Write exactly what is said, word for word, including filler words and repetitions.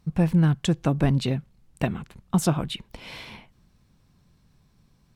pewna, czy to będzie temat. O co chodzi?